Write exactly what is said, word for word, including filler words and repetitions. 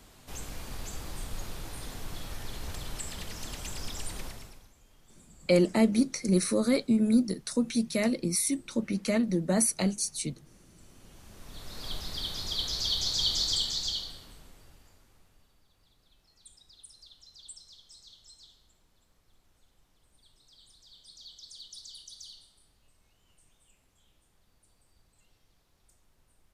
Elle habite les forêts humides tropicales et subtropicales de basse altitude.